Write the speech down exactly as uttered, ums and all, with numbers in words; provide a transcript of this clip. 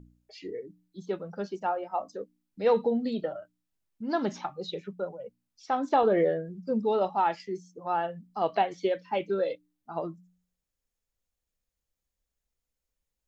是一些文科学校也好，就没有公立的那么强的学术氛围。商校的人更多的话是喜欢呃办一些派对，然后